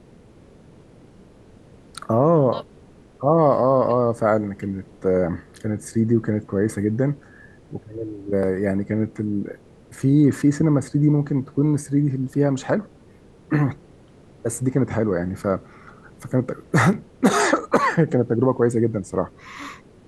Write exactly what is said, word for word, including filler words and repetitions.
اه الموضوع. اه اه اه فعلا كانت آه كانت ثري دي وكانت كويسه جدا. وكان ال- يعني كانت ال في في سينما ثري دي ممكن تكون ثري دي اللي فيها مش حلو. بس دي كانت حلوه يعني ف فكانت كانت تجربه كويسه جدا صراحه.